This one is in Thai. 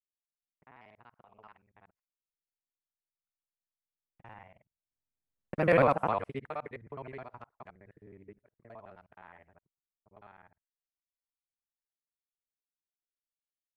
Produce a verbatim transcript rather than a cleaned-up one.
ใช่ครับสองวันครับใช่ไม่ได้ว่าออกที่ก็เป็นพวกนี้ว่ากับก็คือไม่ได้ออกกำลังกายครับเพราะว่า